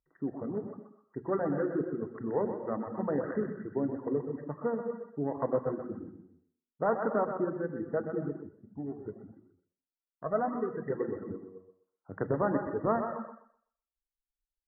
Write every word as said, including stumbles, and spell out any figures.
כשהוא חנוק, שכל האנרגיות שלו כלואות, והמקום היחיד שבו הן יכולות להשתחרר הוא רחבת הריכוזים. ואז כתבתי את זה והצגתי את זה כסיפור עובדתי. אבל למה להתעכב על זה? הכתבה נכתבה